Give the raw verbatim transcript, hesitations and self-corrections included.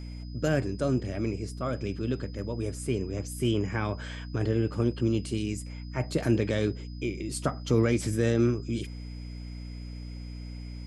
burden, doesn't it? I mean, historically, if we look at it, what we have seen, we have seen how minority communities had to undergo structural racism.